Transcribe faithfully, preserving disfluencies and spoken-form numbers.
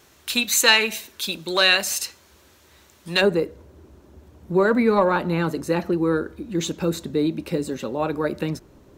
Keep safe, keep blessed. Know that wherever you are right now is exactly where you're supposed to be, because there's a lot of great things